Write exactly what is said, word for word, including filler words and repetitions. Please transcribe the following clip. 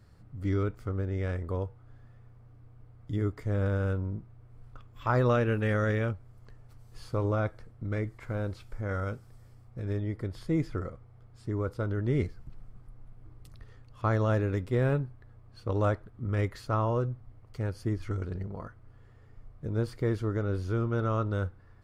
view it from any angle. You can highlight an area, select make transparent, and then you can see through, see what's underneath. Highlight it again, select make solid, can't see through it anymore. In this case, we're going to zoom in on the